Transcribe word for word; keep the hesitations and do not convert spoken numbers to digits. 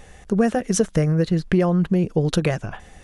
The weather is a thing that is beyond me altogether.